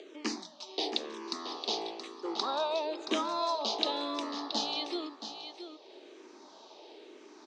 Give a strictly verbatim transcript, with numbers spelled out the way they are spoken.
The words don't come easy.